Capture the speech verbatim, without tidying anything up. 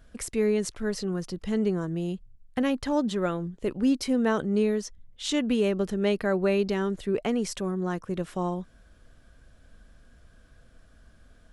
experienced person was depending on me, and I told Jerome that we two mountaineers should be able to make our way down through any storm likely to fall.